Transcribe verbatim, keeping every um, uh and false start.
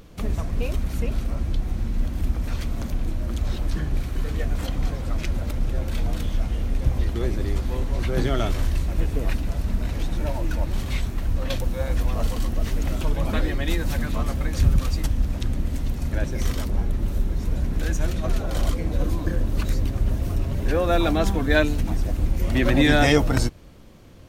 Senta um pouquinho, sim. Os dois ali, os dois em Orlando. Bienvenidos acá a la prensa de Brasil. Gracias. Debo dar la más cordial bienvenida.